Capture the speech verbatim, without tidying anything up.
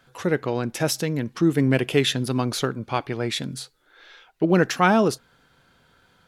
critical in testing and proving medications among certain populations. But when a trial is